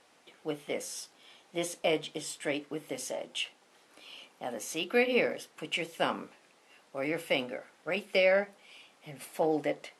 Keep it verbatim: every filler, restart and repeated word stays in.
with this. This edge is straight with this edge. Now the secret here is put your thumb or your finger right there and fold it